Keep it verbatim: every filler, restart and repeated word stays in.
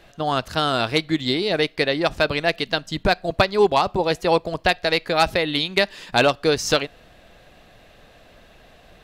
maintenant un train régulier avec d'ailleurs Fabrina qui est un petit peu accompagnée au bras pour rester en contact avec Raphaël Ling alors que Serena